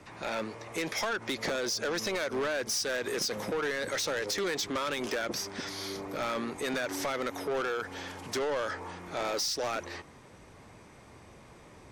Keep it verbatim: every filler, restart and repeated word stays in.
Um, in part because everything I'd read said it's a quarter, or sorry, a two-inch mounting depth um, in that five and a quarter door uh, slot.